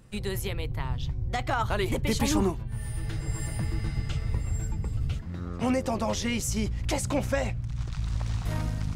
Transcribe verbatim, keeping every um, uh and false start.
Du deuxième étage. D'accord. Allez, dépêchons-nous. On est en danger ici. Qu'est-ce qu'on fait?